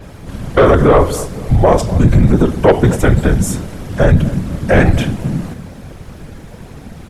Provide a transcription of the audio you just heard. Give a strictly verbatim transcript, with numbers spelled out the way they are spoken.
Paragraphs must begin with a topic sentence and end